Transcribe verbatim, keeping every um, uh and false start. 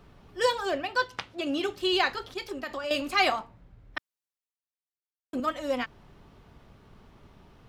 เรื่องอื่นแม่งก็อย่างนี้ทุกทีอ่ะก็คิดถึงแต่ตัวเองไม่ใช่เหรอถึงคนอื่นอ่ะ